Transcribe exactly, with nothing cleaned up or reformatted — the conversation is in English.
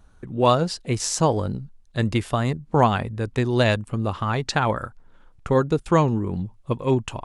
It was a sullen and defiant bride that they led from the high tower toward the throne room of Otok.